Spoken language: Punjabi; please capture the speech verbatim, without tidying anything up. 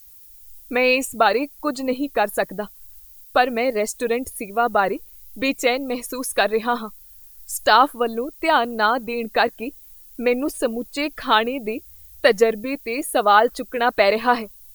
ਮੈਂ ਇਸ ਬਾਰੇ ਕੁੱਝ ਨਹੀਂ ਕਰ ਸਕਦਾ, ਪਰ ਮੈਂ ਰੈਸਟੋਰੈਂਟ ਸੇਵਾ ਬਾਰੇ ਬੇਚੈਨ ਮਹਿਸੂਸ ਕਰ ਰਿਹਾ ਹਾਂ। ਸਟਾਫ ਵੱਲੋਂ ਧਿਆਨ ਨਾ ਦੇਣ ਕਰਕੇ ਮੈਨੂੰ ਸਮੁੱਚੇ ਖਾਣੇ ਦੇ ਤਜਰਬੇ 'ਤੇ ਸਵਾਲ ਚੁੱਕਣਾ ਪੈ ਰਿਹਾ ਹੈ।